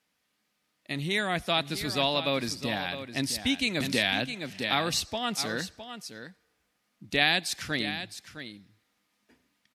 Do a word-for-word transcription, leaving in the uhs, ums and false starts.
And here I thought this was all about his dad. And speaking of dad, our sponsor, Dad's Cream.